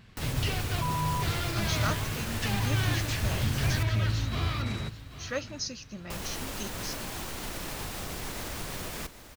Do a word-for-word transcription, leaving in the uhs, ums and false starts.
Anstatt gegen den wirklichen Feind zu kämpfen, schwächen sich die Menschen gegenseitig.